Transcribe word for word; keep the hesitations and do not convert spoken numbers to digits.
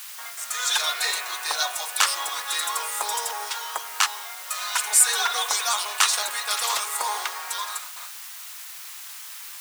J'ai jamais écouté la prof, toujours été au fond. Je pensais au nom de l'argent qui chapita dans le fond.